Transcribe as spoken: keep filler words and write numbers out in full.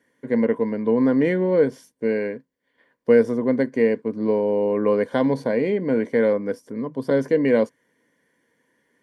que me recomendó un amigo, este, pues haz de cuenta que pues lo, lo dejamos ahí, me dijeron, este, no, pues sabes que mira,